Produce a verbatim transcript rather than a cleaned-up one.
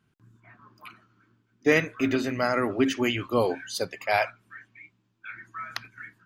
"Then it doesn't matter which way you go," said the cat.